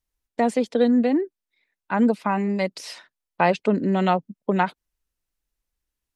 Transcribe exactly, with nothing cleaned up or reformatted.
dass ich drin bin. Angefangen mit drei Stunden nur noch pro Nacht